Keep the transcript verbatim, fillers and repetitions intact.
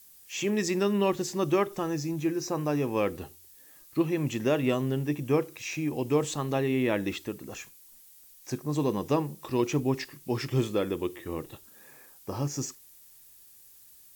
Şimdi zindanın ortasında dört tane zincirli sandalye vardı. Ruh emiciler yanlarındaki dört kişiyi o dört sandalyeye yerleştirdiler. Tıknaz olan adam Crouch'a boş, boş gözlerle bakıyordu. Daha sız,